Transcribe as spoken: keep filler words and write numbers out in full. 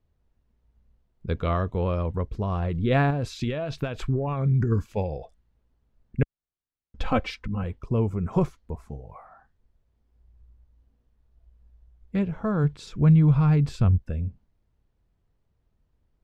The gargoyle replied, "Yes, yes, that's wonderful. No one touched my cloven hoof before." "It hurts when you hide something."